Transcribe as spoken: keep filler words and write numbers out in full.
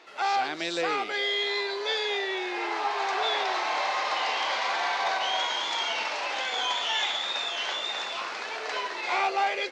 Sammy Lee. Sammy Lee. Our lady